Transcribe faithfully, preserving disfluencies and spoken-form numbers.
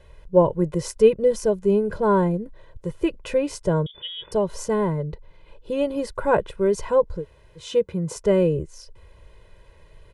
What with the steepness of the incline, the thick tree stumps, soft sand, he and his crutch were as helpless as a ship in stays.